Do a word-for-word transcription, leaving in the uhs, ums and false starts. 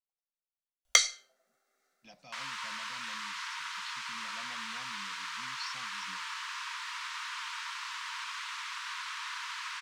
La parole est à Madame la ministre pour soutenir l'amendement numéro deux cent dix-neuf.